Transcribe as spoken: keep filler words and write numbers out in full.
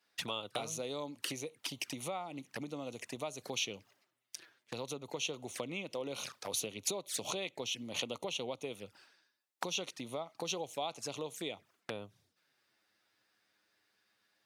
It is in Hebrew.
תשמע, אתה... אז היום, כי, זה, כי כתיבה, אני תמיד אומר את זה, כתיבה זה כושר. כשאתה רוצה להיות בכושר גופני, אתה הולך, אתה עושה ריצות, שוחק, כושר, חדר כושר, whatever. כושר כתיבה, כושר הופעה, אתה צריך להופיע. כן.